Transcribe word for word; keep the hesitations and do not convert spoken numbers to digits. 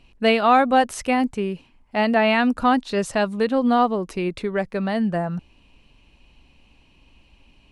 They are but scanty, and I am conscious have little novelty to recommend them.